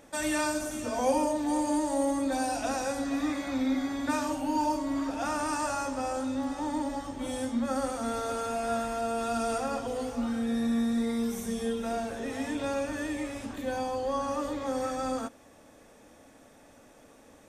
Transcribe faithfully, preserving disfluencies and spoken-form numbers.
يزعمون أنهم آمنوا بما أنزل إليك وما